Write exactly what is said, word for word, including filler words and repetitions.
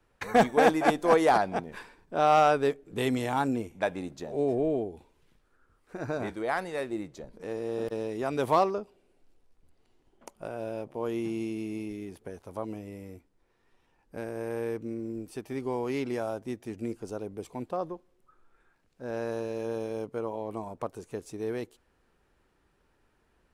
di quelli dei tuoi anni. Uh, de, dei miei anni? Da dirigente. Oh, oh. Dei tuoi anni da dirigente. Eh, Jan de Val, eh, poi, aspetta, fammi... Eh, se ti dico Ilya Titishnik sarebbe scontato, eh, però no, a parte scherzi, dei vecchi.